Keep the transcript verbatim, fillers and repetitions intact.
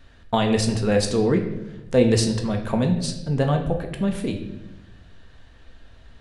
I listen to their story, they listen to my comments, and then I pocket my fee.